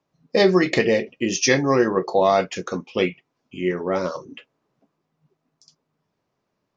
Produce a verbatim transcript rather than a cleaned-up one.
Every cadet is generally required to complete year-round.